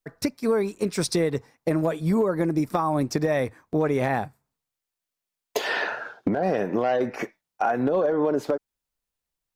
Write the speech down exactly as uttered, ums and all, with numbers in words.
particularly interested in what you are going to be following today. What do you have? Man, like, I know everyone expects